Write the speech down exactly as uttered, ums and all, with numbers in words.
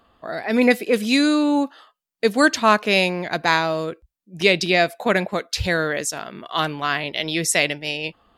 Or, I mean, if if you if we're talking about the idea of quote unquote terrorism online, and you say to me,